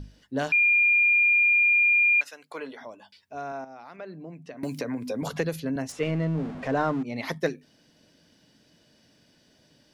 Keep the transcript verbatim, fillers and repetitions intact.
لا مثلا كل اللي حوله. آه عمل ممتع ممتع ممتع مختلف لأنه سينن وكلام يعني حتى